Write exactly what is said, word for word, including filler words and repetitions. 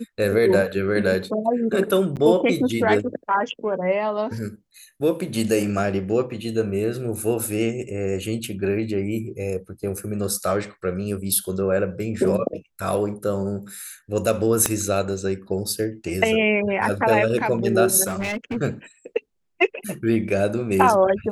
É verdade, é verdade. Então, O boa que que o pedida. Shrek faz por ela? Boa pedida aí, Mari. Boa pedida mesmo. Vou ver é, Gente Grande aí, é, porque é um filme nostálgico para mim. Eu vi isso quando eu era bem jovem e tal. Então, vou dar boas risadas aí, com certeza. É, Obrigado aquela pela época boa, recomendação. né? Que Obrigado tá mesmo. ótimo.